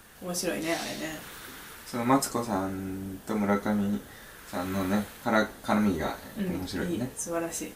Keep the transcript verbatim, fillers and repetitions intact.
面白いねあれね。そのマツコさんと村上さんのね絡みが面白いね、うん、いい素晴らしい。